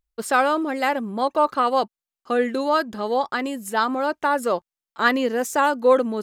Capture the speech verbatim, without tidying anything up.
घोसाळो म्हणल्यार मको खावप हळडुवो धवो आनी जांबळो ताजो आनी रसाळ गोड मोग